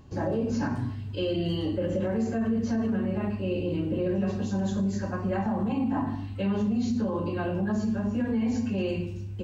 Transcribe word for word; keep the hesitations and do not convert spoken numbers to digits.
esta brecha, el, pero cerrar esta brecha de manera que el empleo de las personas con discapacidad aumenta. Hemos visto en algunas situaciones que